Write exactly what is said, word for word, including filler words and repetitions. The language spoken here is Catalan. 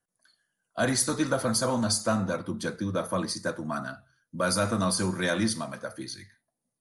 Aristòtil defensava un estàndard objectiu de felicitat humana, basat en el seu realisme metafísic.